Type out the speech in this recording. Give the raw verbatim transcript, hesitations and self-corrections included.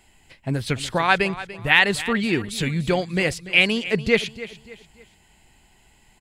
And the subscribing, that is for you, so you don't miss any addition.